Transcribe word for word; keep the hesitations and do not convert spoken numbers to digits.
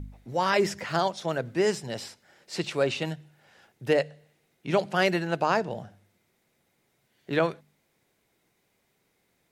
wise counsel in a business situation that you don't find it in the Bible. You don't.